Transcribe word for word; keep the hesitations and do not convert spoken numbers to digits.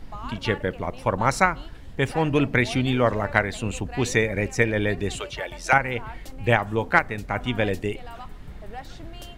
D C pe platforma sa, pe fondul presiunilor la care sunt supuse rețelele de socializare de a bloca tentativele de